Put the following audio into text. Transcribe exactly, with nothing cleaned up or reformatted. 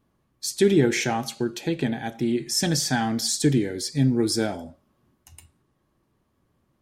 Studio shots were taken at the Cinesound Studios in Rozelle.